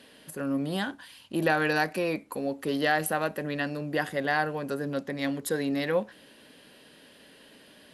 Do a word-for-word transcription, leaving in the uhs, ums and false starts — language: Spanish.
gastronomía y la verdad que como que ya estaba terminando un viaje largo, entonces no tenía mucho dinero